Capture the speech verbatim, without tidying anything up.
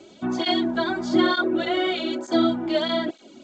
前方向会走更